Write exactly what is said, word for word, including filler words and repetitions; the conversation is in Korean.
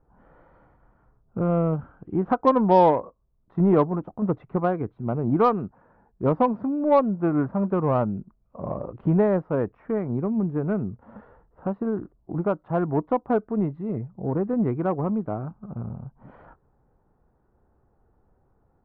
어, 이 사건은 뭐 진위 여부는 조금 더 지켜봐야겠지만은 이런 여성 승무원들을 상대로 한 어, 기내에서의 추행 이런 문제는 사실 우리가 잘 못 접할 뿐이지 오래된 얘기라고 합니다. 어,